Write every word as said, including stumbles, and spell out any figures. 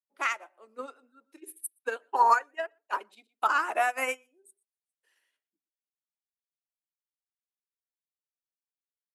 Cara, o nu nutrição olha, tá de parabéns.